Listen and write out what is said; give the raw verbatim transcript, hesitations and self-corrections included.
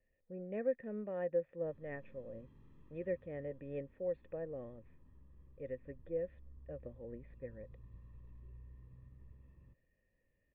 We never come by this love naturally, neither can it be enforced by laws. It is a gift of the Holy Spirit.